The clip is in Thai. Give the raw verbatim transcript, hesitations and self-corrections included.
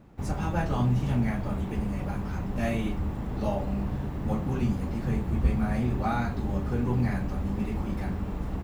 สภาพแวดล้อมที่ทำงานตอนนี้เป็นยังไงบ้างครับได้ลองงดบุหรี่อย่างที่เคยคุยไปไหมหรือว่าตัวเพื่อนร่วมงานตอนนี้ไม่ได้คุยกัน